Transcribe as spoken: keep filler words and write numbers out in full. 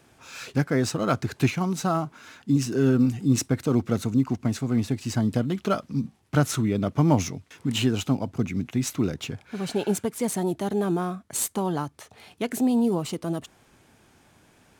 Jaka jest rola tych tysiąca inspektorów, pracowników Państwowej Inspekcji Sanitarnej, która pracuje na Pomorzu? My dzisiaj zresztą obchodzimy tutaj stulecie. No właśnie, Inspekcja Sanitarna ma sto lat. Jak zmieniło się to na